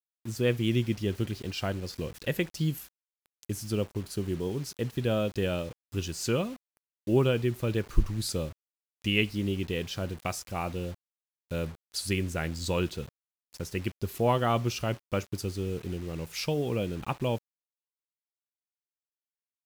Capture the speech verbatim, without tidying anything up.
sehr wenige, die halt wirklich entscheiden, was läuft. Effektiv ist in so einer Produktion wie bei uns entweder der Regisseur oder in dem Fall der Producer derjenige, der entscheidet, was gerade äh, zu sehen sein sollte. Das heißt, er gibt eine Vorgabe, schreibt beispielsweise in den Run-of-Show oder in den Ablauf